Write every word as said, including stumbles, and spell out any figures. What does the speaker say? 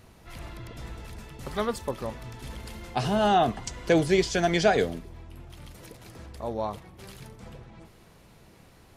Tak nawet spoko. Aha, te łzy jeszcze namierzają. Oła.